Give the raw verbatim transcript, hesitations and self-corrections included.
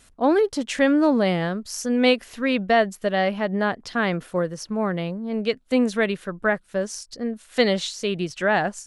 only to trim the lamps and make three beds that I had not time for this morning, and get things ready for breakfast, and finish Sadie's dress.